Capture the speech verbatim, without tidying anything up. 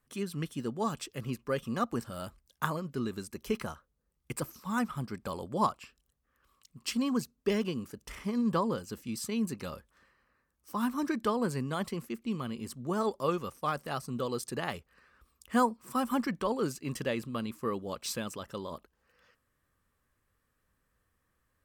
gives Mickey the watch and he's breaking up with her, Alan delivers the kicker. It's a five hundred dollars watch. Ginny was begging for ten dollars a few scenes ago. five hundred dollars in nineteen fifty money is well over five thousand dollars today. Hell, five hundred dollars in today's money for a watch sounds like a lot.